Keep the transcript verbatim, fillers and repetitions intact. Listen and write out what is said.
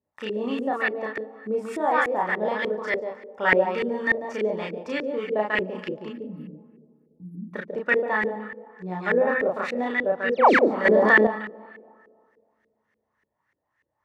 Cleaning സമയത്ത് മിസ്സായ സ്ഥലങ്ങളെക്കുറിച്ച് ക്ലയന്റിൽ നിന്ന് ചില നെഗറ്റീവ് ഫീഡ്ബാക്ക് എനിക്ക് കിട്ടിയിരുന്നു. തൃപ്തിപ്പെടുത്താനും ഞങ്ങളുടെ പ്രൊഫഷണൽ റെപ്യൂട്ടേഷൻ നിലനിർത്താനും